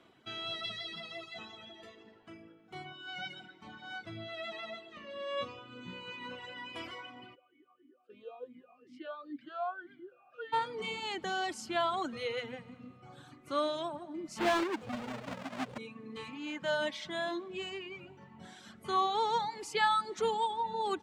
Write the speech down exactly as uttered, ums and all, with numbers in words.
你的笑脸，总想听你的声音，总想住